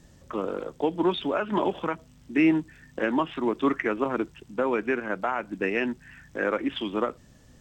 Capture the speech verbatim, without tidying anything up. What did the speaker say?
قبرص. وأزمة أخرى بين مصر وتركيا ظهرت بوادرها بعد بيان رئيس وزراء